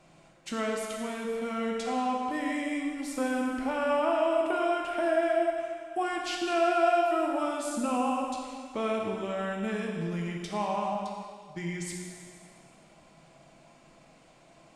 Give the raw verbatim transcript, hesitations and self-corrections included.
Dressed with her toppings and powdered hair, which never was not, but learnedly taught these